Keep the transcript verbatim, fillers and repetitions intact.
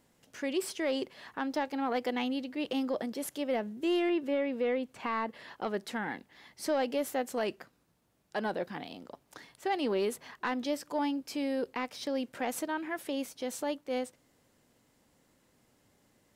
pretty straight. I'm talking about like a ninety degree angle, and just give it a very, very, very tad of a turn. So I guess that's like another kind of angle. So anyways, I'm just going to actually press it on her face just like this.